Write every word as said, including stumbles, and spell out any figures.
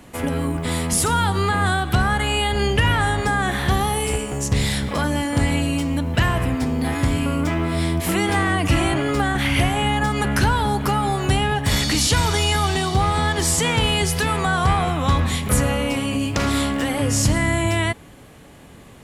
Swap my body and dry my eyes while I lay in the bathroom at night. Feel like hitting my head on the cold, cold mirror, 'cause you're the only one who sees through my whole day. Let's say